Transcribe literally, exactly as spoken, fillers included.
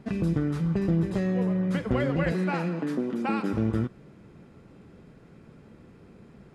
Wait, wait, stop, stop.